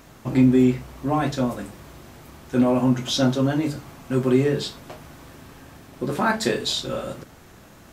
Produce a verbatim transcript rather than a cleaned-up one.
can be right, aren't they? They're not one hundred percent on anything. Nobody is. But the fact is, uh,